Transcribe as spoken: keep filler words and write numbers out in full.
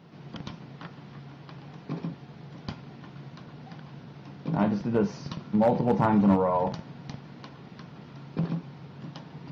I just did this multiple times in a row.